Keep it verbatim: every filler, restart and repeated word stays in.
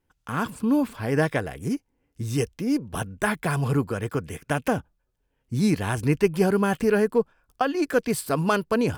आफ्नो फाइदाका लागि यति भद्दा कामहरू गरेको देख्दा त यी राजनीतिज्ञहरूमाथि रहेको अलिकति सम्मान पनि